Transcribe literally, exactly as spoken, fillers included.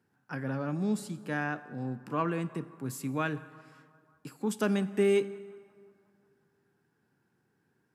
a grabar música o probablemente pues igual y justamente